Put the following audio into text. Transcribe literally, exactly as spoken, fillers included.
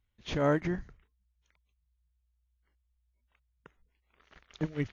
charger. And we